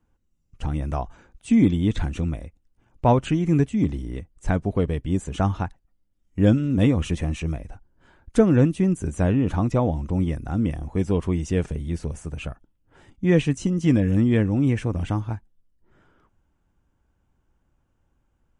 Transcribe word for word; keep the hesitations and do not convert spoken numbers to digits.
常言道，距离产生美，保持一定的距离，才不会被彼此伤害。人没有十全十美的，正人君子在日常交往中也难免会做出一些匪夷所思的事儿，越是亲近的人越容易受到伤害。